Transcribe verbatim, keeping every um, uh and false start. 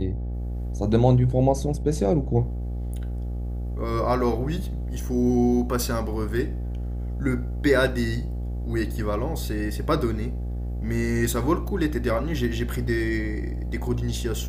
Et ça demande une formation spéciale ou quoi? Euh, alors oui, il faut passer un brevet. Le P A D I ou équivalent, c'est c'est pas donné. Mais ça vaut le coup. L'été dernier, j'ai j'ai pris des, des cours d'initiation.